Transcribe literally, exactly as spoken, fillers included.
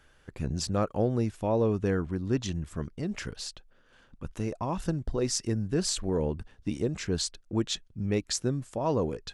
Americans not only follow their religion from interest, but they often place in this world the interest which makes them follow it.